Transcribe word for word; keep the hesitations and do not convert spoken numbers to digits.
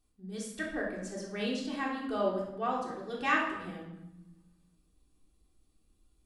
Mister Perkins has arranged to have you go with Walter to look after him.